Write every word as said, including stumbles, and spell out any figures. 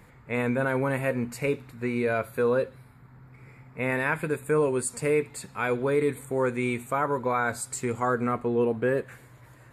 and then I went ahead and taped the uh, fillet. And after the fillet was taped, I waited for the fiberglass to harden up a little bit.